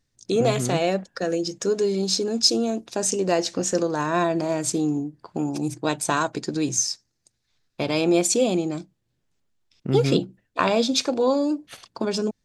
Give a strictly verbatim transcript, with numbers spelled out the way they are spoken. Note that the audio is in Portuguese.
E nessa Uhum. época, além de tudo, a gente não tinha facilidade com celular, né? Assim, com WhatsApp e tudo isso. Era M S N, né? Uhum. Enfim, aí a gente acabou conversando